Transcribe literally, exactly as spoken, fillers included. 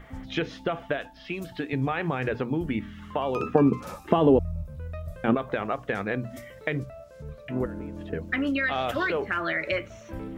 just stuff that seems to, in my mind, as a movie, follow from follow down, up, down, up, down, and and where it needs to. I mean, you're a storyteller. Uh, so, it's